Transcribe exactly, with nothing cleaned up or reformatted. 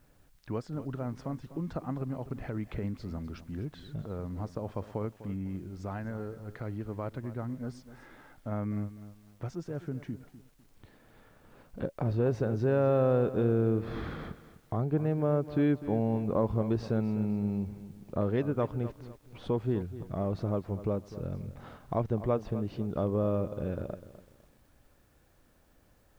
Du hast in der U dreiundzwanzig unter anderem ja auch mit Harry Kane zusammengespielt. Ja. Ähm, hast du auch verfolgt, wie seine Karriere weitergegangen ist. Ähm, was ist er für ein Typ? Also er ist ein sehr äh, angenehmer Typ und auch ein bisschen, er redet auch nicht so viel außerhalb vom Platz. Ähm, auf dem Platz finde ich ihn aber äh,